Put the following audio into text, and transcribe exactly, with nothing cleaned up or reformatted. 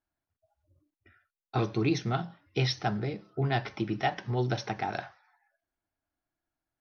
El turisme és també una activitat molt destacada.